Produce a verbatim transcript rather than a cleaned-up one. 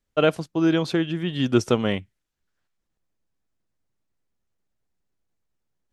tarefas poderiam ser divididas também.